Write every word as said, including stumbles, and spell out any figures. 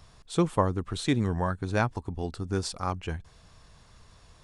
So far, the preceding remark is applicable to this object.